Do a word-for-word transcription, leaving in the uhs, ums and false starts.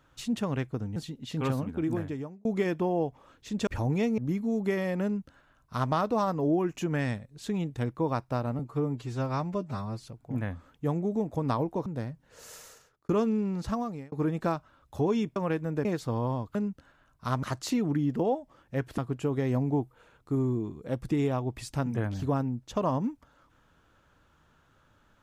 신청을 했거든요. 시, 신청을. 그렇습니다. 그리고 네. 이제 영국에도 신청 병행, 미국에는 아마도 한 오월쯤에 승인될 것 같다라는 그런 기사가 한 번 나왔었고 네. 영국은 곧 나올 것 같은데 그런 상황이에요. 그러니까 거의 입장을 했는데 해서 아마 같이 우리도 에프디에이 그쪽에 영국 그 에프디에이하고 비슷한 네네. 기관처럼